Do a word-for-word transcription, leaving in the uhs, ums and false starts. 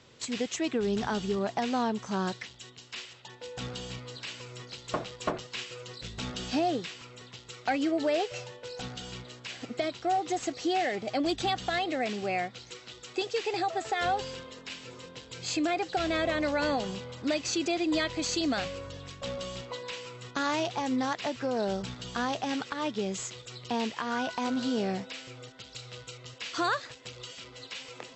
to the triggering of your alarm clock. Hey, are you awake? That girl disappeared, and we can't find her anywhere. Think you can help us out? She might have gone out on her own, like she did in Yakushima. I am not a girl. I am Aigis, and I am here. Huh?